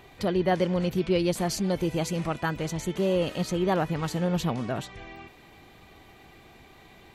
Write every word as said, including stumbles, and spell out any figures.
Actualidad del municipio y esas noticias importantes, así que enseguida lo hacemos en unos segundos.